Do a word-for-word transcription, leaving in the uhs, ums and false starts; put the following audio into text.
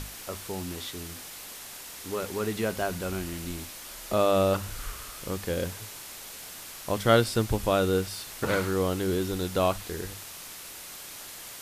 a full mission. What What did you have to have done on your knee? Uh, okay. I'll try to simplify this for everyone who isn't a doctor.